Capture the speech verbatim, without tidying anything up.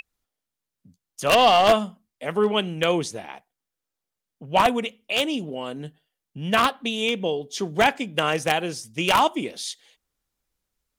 Duh. Everyone knows that. Why would anyone not be able to recognize that as the obvious?